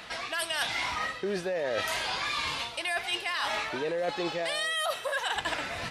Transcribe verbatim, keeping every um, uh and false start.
Nanga. Who's there? Interrupting cow. The interrupting cow.